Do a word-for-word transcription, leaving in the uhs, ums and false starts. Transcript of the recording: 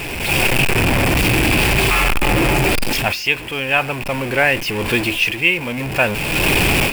А все, кто рядом там играете, вот этих червей моментально